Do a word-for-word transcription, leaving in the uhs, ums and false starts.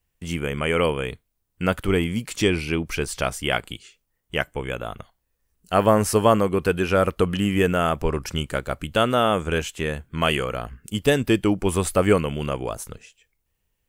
dziwej majorowej, na której Wikcie żył przez czas jakiś, jak powiadano. Awansowano go tedy żartobliwie na porucznika kapitana, wreszcie majora i ten tytuł pozostawiono mu na własność.